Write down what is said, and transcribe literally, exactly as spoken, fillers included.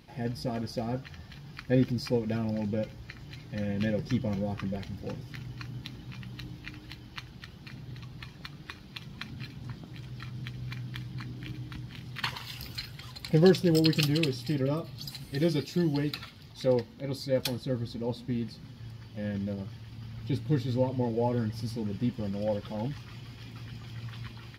head side to side, then you can slow it down a little bit and it'll keep on rocking back and forth. Conversely, what we can do is speed it up. It is a true wake, so it'll stay up on the surface at all speeds and uh, just pushes a lot more water and sits a little bit deeper in the water column.